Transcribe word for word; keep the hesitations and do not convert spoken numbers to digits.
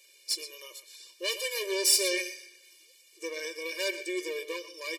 soon enough. One thing I will say that I that I had to do that I don't like